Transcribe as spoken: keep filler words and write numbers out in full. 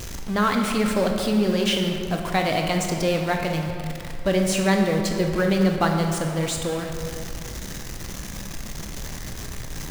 not in fearful accumulation of credit against a day of reckoning, but in surrender to the brimming abundance of their store.